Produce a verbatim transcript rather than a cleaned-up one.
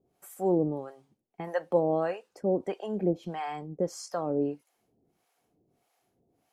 full moon, and the boy told the Englishman the story.